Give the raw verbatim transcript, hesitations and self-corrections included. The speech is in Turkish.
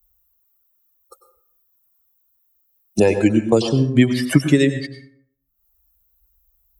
Yani günlük maaşım bir buçuk Türkiye'deymiş.